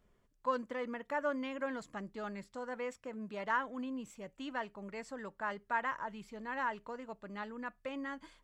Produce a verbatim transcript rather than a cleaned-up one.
contra el mercado negro en los panteones, toda vez que enviará una iniciativa al Congreso local para adicionar al Código Penal una pena